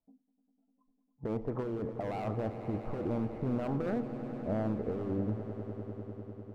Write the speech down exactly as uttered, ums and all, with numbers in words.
Basically, it allows us to put in two numbers and a